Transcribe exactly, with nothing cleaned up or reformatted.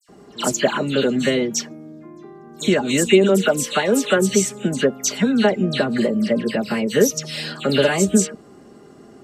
aus der anderen Welt. Ja, wir sehen uns am zweiundzwanzigsten September in Dublin, wenn du dabei bist, und reisen